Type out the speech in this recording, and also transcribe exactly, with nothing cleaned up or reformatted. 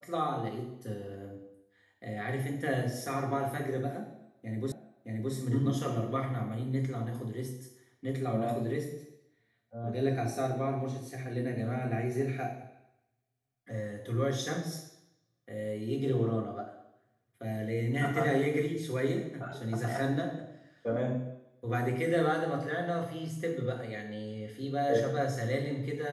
اطلع لقيت آه، آه، عارف انت الساعة أربعة الفجر بقى. يعني بص يعني بص من مم. اتناشر ل أربعة احنا عمالين نطلع وناخد ريست، نطلع وناخد اه. ريست. اه. وجالك على الساعة أربعة المرشد ساحل لنا يا جماعة اللي عايز يلحق آه، طلوع الشمس آه، يجري ورانا بقى. فلقيناه طلع يجري شوية عشان يسخننا. تمام. وبعد كده بعد ما طلعنا في ستيب بقى، يعني في بقى شبه سلالم كده.